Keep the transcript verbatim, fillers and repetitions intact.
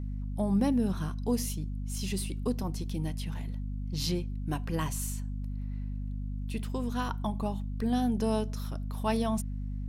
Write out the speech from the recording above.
On m'aimera aussi si je suis authentique et naturelle. J'ai ma place. Tu trouveras encore plein d'autres croyances